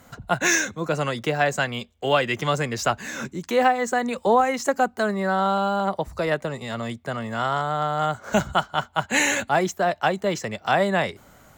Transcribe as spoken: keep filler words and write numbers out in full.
僕はその池早さんにお会いできませんでした。池早さんにお会いしたかったのにな、オフ会やったのに、あの行ったのにな会いしたい会いたい人に会えない。